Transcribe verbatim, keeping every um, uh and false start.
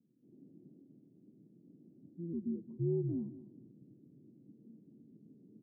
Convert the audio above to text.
He will be a cruel mouse.